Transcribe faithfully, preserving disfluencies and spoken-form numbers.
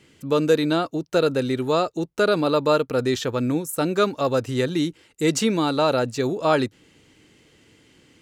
ಬಂದರಿನ ಉತ್ತರದಲ್ಲಿರುವ ಉತ್ತರ ಮಲಬಾರ್ ಪ್ರದೇಶವನ್ನು ಸಂಗಮ್ ಅವಧಿಯಲ್ಲಿ ಎಝಿಮಾಲಾ ರಾಜ್ಯವು ಆಳಿತು.